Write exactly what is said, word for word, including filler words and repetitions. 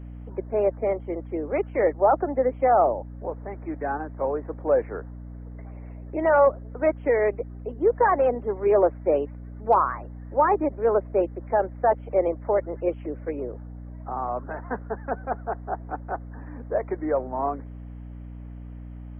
To pay attention to. Richard, welcome to the show. Well, thank you, Donna. It's always a pleasure. You know, Richard, you got into real estate. Why? Why did real estate become such an important issue for you? Um, that could be a long